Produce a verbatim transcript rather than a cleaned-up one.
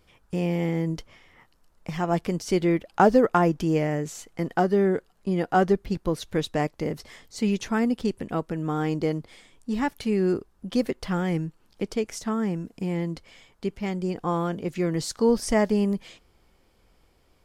And have I considered other ideas and other, you know, other people's perspectives? So you're trying to keep an open mind, and you have to give it time. It takes time, and depending on if you're in a school setting,